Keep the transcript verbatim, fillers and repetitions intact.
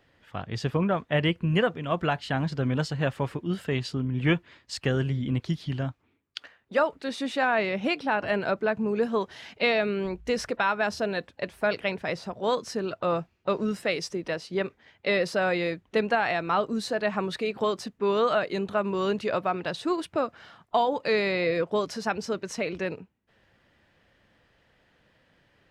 fra S F Ungdom. Er det ikke netop en oplagt chance, der melder sig her for at få udfaset miljøskadelige energikilder? Jo, det synes jeg helt klart er en oplagt mulighed. Øhm, det skal bare være sådan, at, at folk rent faktisk har råd til at, at udfase det i deres hjem. Øh, så øh, dem, der er meget udsatte, har måske ikke råd til både at ændre måden, de opvarmer deres hus på, og øh, råd til samtidig at betale den